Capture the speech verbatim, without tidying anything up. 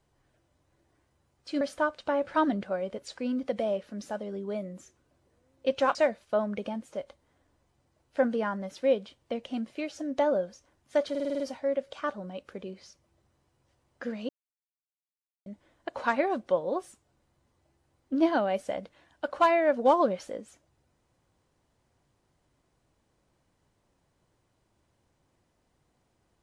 Two were stopped by a promontory that screened the bay from southerly winds. It dropped surf foamed against it. From beyond this ridge there came fearsome bellows such as a herd of cattle might produce. Great! A choir of bulls? No, I said, a choir of walruses.